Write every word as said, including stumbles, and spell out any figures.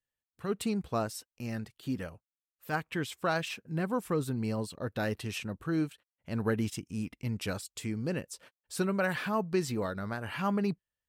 Protein Plus, and Keto. Factor's fresh, never frozen meals are dietitian approved and ready to eat in just two minutes. So no matter how busy you are, no matter how many